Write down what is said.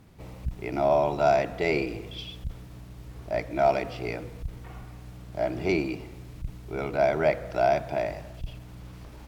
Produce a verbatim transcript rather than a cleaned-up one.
in all thy days. Acknowledge him, and he will direct thy path.